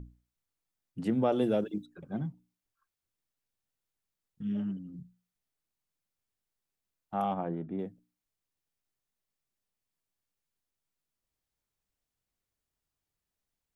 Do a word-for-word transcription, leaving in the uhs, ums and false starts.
Gym वाले ज्यादा use करते हैं ना। हम्म। हाँ हाँ, ये भी है।